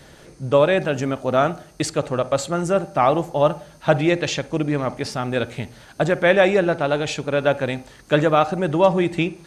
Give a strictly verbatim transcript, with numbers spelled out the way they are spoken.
दौरे तर्जुमे कुरान, इसका थोड़ा पस मंज़र, तारुफ़ और हदिये तशक्कुर भी हम आपके सामने रखें। अच्छा, पहले आइए अल्लाह ताला का शुक्र अदा करें। कल जब आखिर में दुआ हुई थी